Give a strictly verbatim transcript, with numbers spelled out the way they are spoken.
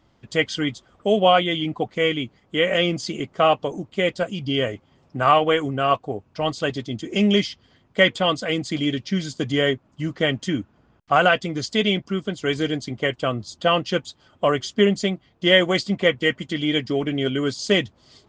The text reads, O waya yinkokeli, ye ANC ikapa uketa idea, nawe unako. Translated into English, Cape Town's A N C leader chooses the D A, you can too. Highlighting the steady improvements residents in Cape Town's townships are experiencing, D A Western Cape Deputy Leader Jordan Neil Lewis said,